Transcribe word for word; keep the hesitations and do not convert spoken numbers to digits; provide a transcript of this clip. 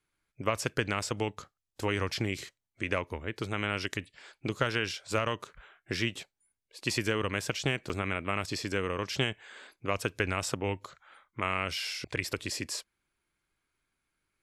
dvadsaťpäť násobok tvojich ročných výdavkov. Hej? To znamená, že keď dokážeš za rok žiť z tisíc eur mesačne, to znamená dvanásť tisíc eur ročne, dvadsaťpäť násobok máš tristo tisíc.